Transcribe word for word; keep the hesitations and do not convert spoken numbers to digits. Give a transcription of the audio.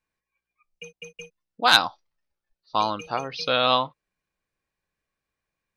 Wow. Fallen power cell.